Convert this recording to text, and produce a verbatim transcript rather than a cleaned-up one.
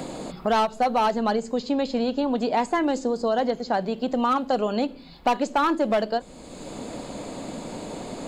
और आप सब आज हमारी इस खुशी में शरीक हैं। मुझे ऐसा महसूस हो रहा है जैसे शादी की तमाम तर रौनक पाकिस्तान से बढ़कर